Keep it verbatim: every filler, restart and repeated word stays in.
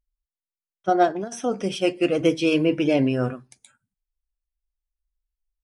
Sana nasıl teşekkür edeceğimi bilemiyorum.